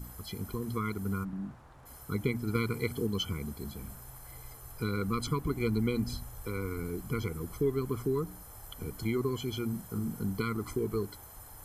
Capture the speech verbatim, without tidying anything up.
Wat ze in klantwaarde benaderen. Maar ik denk dat wij daar echt onderscheidend in zijn. Uh, maatschappelijk rendement, uh, daar zijn ook voorbeelden voor. Uh, Triodos is een, een, een duidelijk voorbeeld